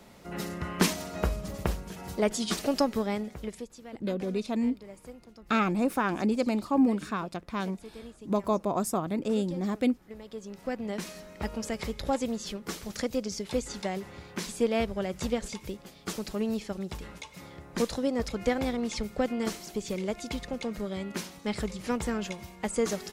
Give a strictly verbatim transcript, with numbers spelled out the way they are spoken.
L'attitude contemporaine le festival เดี๋ยวเดี๋ยวดิฉันอ่านให้ฟังอันนี้จะเป็นข้อมูลข่าวจากทางบกปอสนั่นเองนะคะเป็น Le magazine Quad Neuf a consacré trois émissions pour traiter de ce festival qui célèbre la diversité contre l'uniformité. Retrouvez notre dernière émission Quad Neuf spéciale L'attitude contemporaine mercredi vingt et un juin à seize heures trente.